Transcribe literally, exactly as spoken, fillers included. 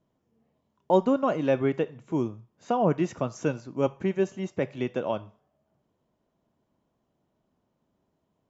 although not elaborated in full, some of these concerns were previously speculated on.